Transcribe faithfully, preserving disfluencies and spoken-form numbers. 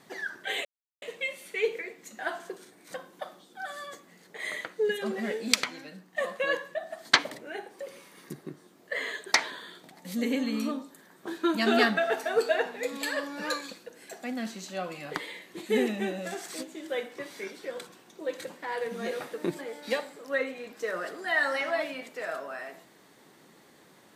You see your tongue. It's on her ear even. Lily. Yum yum. Right now she's showing us. She's like Tiffy. She'll lick the pattern right off the plate. Yep. What are you doing? Lily, what are you doing?